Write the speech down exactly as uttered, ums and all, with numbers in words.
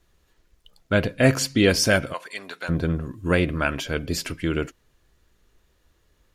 Let "X" be a set of independent Rademacher distributed.